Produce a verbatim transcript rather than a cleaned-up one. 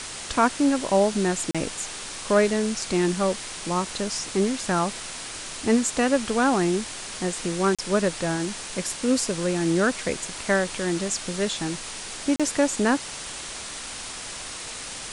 talking of old messmates, Croydon, Stanhope, Loftus, and yourself, and instead of dwelling, as he once would have done, exclusively on your traits of character and disposition, he discussed nothing